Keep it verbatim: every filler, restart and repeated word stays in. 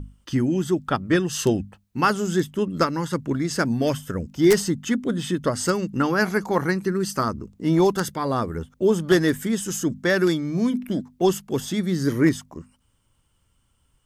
que usa o cabelo solto. Mas os estudos da nossa polícia mostram que esse tipo de situação não é recorrente no estado. Em outras palavras, os benefícios superam em muito os possíveis riscos.